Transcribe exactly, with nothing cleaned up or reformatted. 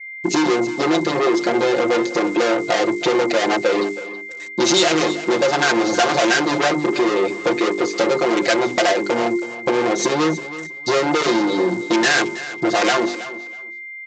Sí, simplemente estoy buscando el templo a ver qué es lo que van a pedir. Y sí, Ángel, no pasa nada, nos estamos hablando igual porque, porque pues toca comunicarnos para ver cómo, cómo nos sigues yendo y, y nada, nos hablamos.